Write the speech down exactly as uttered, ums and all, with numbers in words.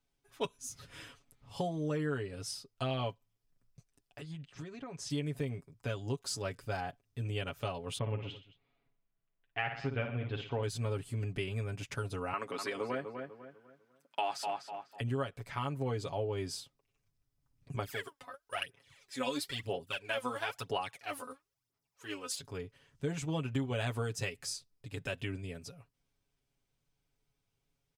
was hilarious. Uh, you really don't see anything that looks like that in the N F L, where someone just accidentally destroys another human being and then just turns around and goes the other way. Awesome. awesome. And you're right, the convoy is always my favorite part, right? You see all these people that never have to block ever, realistically. They're just willing to do whatever it takes to get that dude in the end zone.